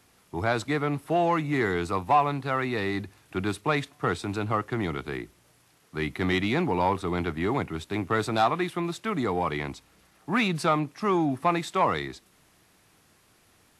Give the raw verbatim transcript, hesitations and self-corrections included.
who has given four years of voluntary aid to displaced persons in her community. The comedian will also interview interesting personalities from the studio audience, read some true funny stories,